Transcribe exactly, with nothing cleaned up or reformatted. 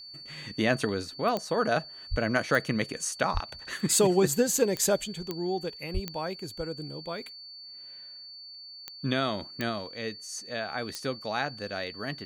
The answer was, well, sorta, but I'm not sure I can make it stop. So was this an exception to the rule that any bike is better than no bike? No, no. It's. Uh, I was still glad that I had rented